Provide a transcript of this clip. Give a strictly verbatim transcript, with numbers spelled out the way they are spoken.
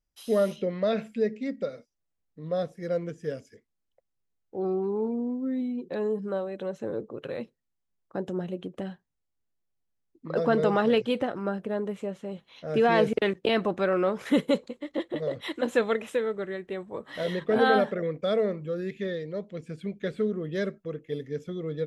Cuanto más le quitas, más grande se hace. Uy, ah, no, a ver, no se me ocurre. Cuanto más le quita, Más cuanto grande más se le hace. quita, más grande se hace. Te iba Así a decir es. el tiempo, pero no. No. No sé por qué se me ocurrió el tiempo. A mí cuando me la Ah, preguntaron, yo dije, no, pues es un queso gruyere, porque el queso gruyere